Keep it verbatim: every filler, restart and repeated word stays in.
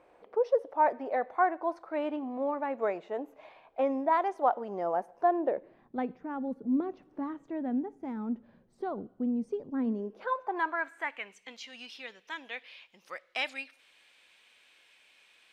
It pushes apart the air particles, creating more vibrations, and that is what we know as thunder. Light travels much faster than the sound, so when you see it lightning, count the number of seconds until you hear the thunder, and for every